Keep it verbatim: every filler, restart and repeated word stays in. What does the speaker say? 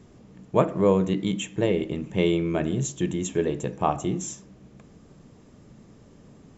What role did each play in paying monies to these related parties?